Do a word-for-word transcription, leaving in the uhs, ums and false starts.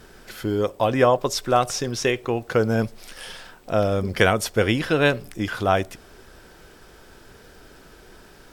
für alle Arbeitsplätze im SECO können, ähm, genau zu bereichern. Ich leite